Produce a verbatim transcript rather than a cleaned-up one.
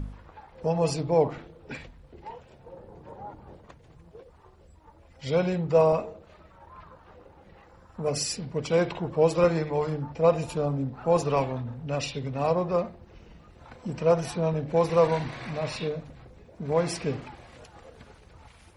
Pomozi Bog. Želim da vas u početku pozdravim ovim tradicionalnim pozdravom našeg naroda i tradicionalnim pozdravom naše vojske.